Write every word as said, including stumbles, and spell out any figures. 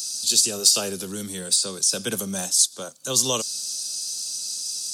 just the other side of the room here, so it's a bit of a mess, but there was a lot of